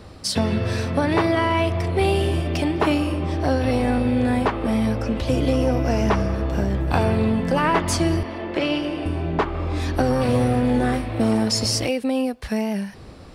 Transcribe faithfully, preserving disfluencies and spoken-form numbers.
Someone like me can be a real nightmare, completely aware, but I'm glad to be a real nightmare, so save me a prayer.